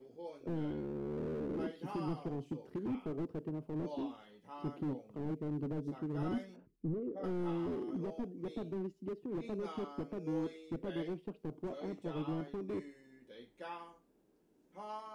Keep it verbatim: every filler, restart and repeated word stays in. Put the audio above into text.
Euh, qui fait bien sûr ensuite trier pour retraiter l'information, ce qui est travail quand même de base de tout journaliste. Mais euh, il n'y a pas, il n'y a pas d'investigation, il n'y a pas d'enquête, il n'y a pas de, il n'y a pas de recherche d'un point A pour arriver à un point B.